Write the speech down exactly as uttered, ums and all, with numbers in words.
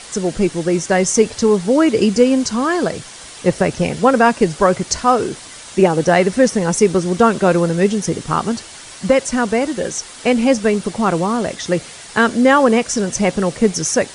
Several people these days seek to avoid E D entirely if they can. One of our kids broke a toe the other day. The first thing I said was, well, don't go to an emergency department. That's how bad it is, and has been for quite a while, actually. Um, now when accidents happen or kids are sick,